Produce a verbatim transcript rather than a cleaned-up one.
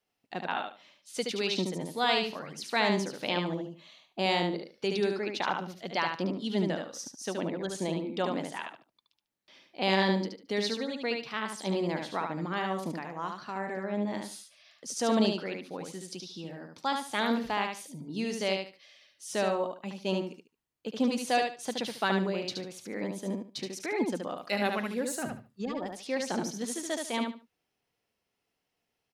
about situations in his life or his friends or family, and they do a great job of adapting even those. So when you're listening, you don't miss out. And there's a really great cast. I mean, there's Robin Miles and Guy Lockhart are in this. So many great voices to hear, plus sound effects and music. So I think it can be so, such a fun way to experience and to experience a book. And I want to hear some. Yeah, let's hear some. So this is a sample.